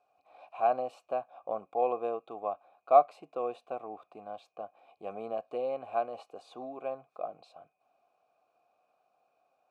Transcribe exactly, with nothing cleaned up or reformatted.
Hänestä on polveutuva kaksitoista ruhtinasta, ja minä teen hänestä suuren kansan.